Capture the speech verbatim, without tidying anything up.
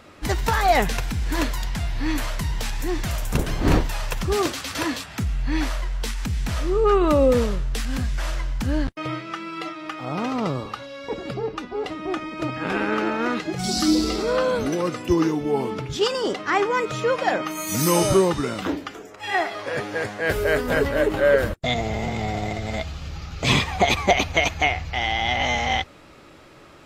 The fire! Oh. What do you want? Genie, I want sugar. No problem. uh...